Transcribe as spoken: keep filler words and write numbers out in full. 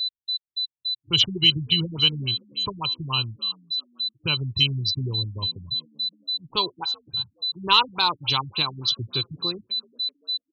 So, Shelby, did you have any thoughts on seventeen's deal in Buffalo? So, not about Josh Allen specifically,